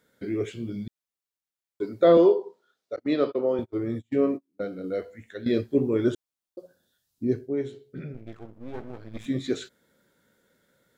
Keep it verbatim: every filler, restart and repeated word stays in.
derivación del sentado, también ha tomado intervención la, la, la Fiscalía en turno de la y después de concluir algunas diligencias